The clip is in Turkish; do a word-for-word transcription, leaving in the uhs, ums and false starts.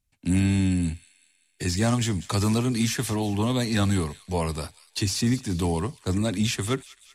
Hmm. Ezgi Hanımcığım, kadınların iyi şoför olduğuna ben inanıyorum bu arada. Kesinlikle doğru. Kadınlar iyi şoför.